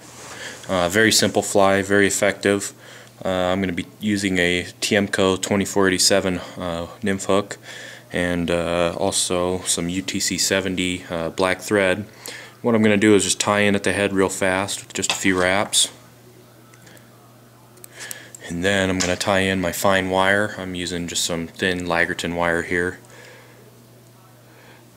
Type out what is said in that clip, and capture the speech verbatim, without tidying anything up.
Uh, very simple fly, very effective. Uh, I'm going to be using a Tiemco twenty-four eighty-seven uh, nymph hook, and uh, also some U T C seventy uh, black thread. What I'm going to do is just tie in at the head real fast with just a few wraps. And then I'm going to tie in my fine wire. I'm using just some thin Lagerton wire here.